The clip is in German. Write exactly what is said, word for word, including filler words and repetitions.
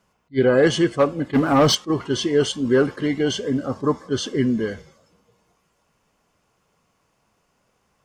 Die Reise fand mit dem Ausbruch des Ersten Weltkrieges ein abruptes Ende.